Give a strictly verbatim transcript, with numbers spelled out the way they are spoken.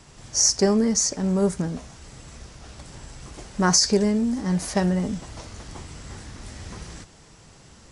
stillness and movement, masculine and feminine.